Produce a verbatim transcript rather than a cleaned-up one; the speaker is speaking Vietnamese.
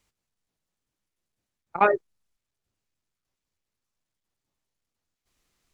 Thôi